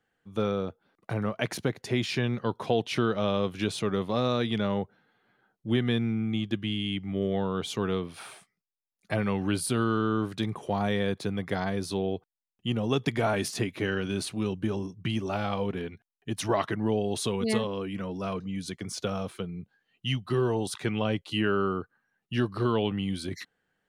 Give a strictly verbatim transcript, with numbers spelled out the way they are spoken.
the, I don't know, expectation or culture of just sort of, uh, you know, women need to be more sort of, I don't know, reserved and quiet, and the guys will, you know, let the guys take care of this. We'll be, be loud, and it's rock and roll. So it's, yeah. uh, you know, loud music and stuff. And you girls can like your, your girl music.